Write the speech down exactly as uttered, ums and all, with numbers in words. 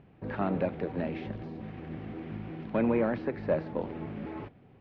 conduct of nations. When we are successful,